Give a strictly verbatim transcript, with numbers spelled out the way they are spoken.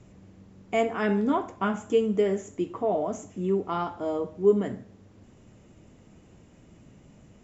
and I'm not asking this because you are a woman